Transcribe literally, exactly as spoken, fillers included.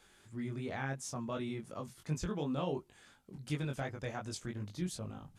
really add somebody of, of considerable note, given the fact that they have this freedom to do so now.